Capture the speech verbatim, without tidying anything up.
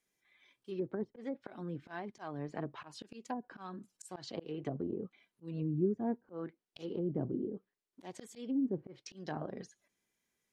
Get your first visit for only five dollars at apostrophe.com slash AAW when you use our code A A W. That's a savings of fifteen dollars.